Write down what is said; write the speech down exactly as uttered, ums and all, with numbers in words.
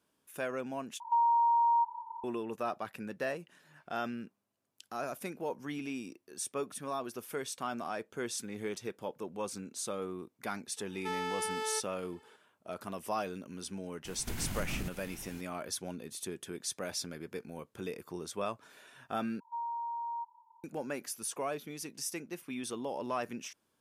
pheromone, all, all of that back in the day. Um, I, I think what really spoke to me, that was the first time that I personally heard hip-hop that wasn't so gangster-leaning, wasn't so uh, kind of violent, and was more just expression of anything the artist wanted to, to express, and maybe a bit more political as well. Um, what makes the Scribes music distinctive, we use a lot of live instruments.